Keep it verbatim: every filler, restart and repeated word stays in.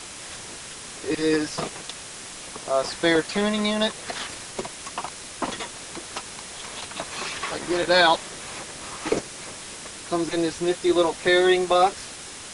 is a spare tuning unit. If I can get it out, comes in this nifty little carrying box.